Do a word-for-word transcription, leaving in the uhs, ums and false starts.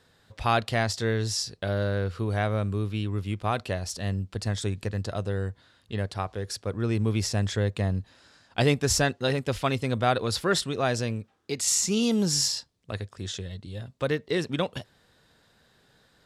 podcasters uh, who have a movie review podcast and potentially get into other, you know, topics, but really movie centric. And I think the cent- I think the funny thing about it was first realizing it seems like a cliche idea, but it is. We don't.